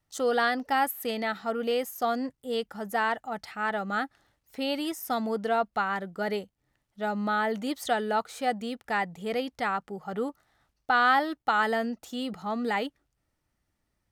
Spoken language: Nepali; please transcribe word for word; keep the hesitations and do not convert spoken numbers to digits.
चोलानका सेनाहरूले सन् एक हजार अठारमा फेरि समुद्र पार गरे र माल्दिभ्स र लक्षद्वीपका धेरै टापुहरू पाल पालन्थिभमलाई